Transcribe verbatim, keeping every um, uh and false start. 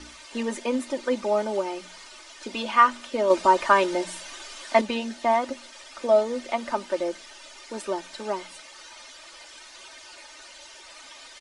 he was instantly borne away, to be half killed by kindness, and being fed, clothed, and comforted, was left to rest.